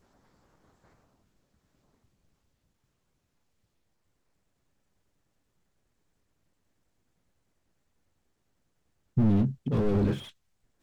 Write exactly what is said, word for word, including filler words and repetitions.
Hı, olabilir.